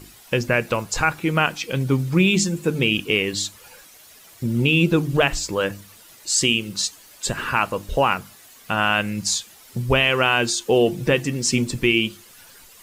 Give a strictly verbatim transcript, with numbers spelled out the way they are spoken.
as their Dontaku match, and the reason for me is neither wrestler seemed to have a plan, and whereas, or there didn't seem to be